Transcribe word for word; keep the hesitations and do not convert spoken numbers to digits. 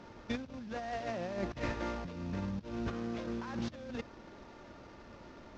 you lack.